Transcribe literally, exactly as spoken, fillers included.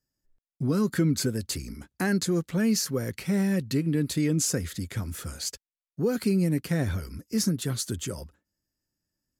Welcome to the team and to a place where care, dignity and safety come first. Working in a care home isn't just a job.